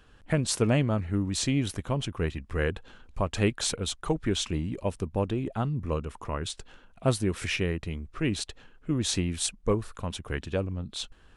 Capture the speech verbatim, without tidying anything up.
Hence the layman who receives the consecrated bread partakes as copiously of the body and blood of Christ as the officiating priest who receives both consecrated elements.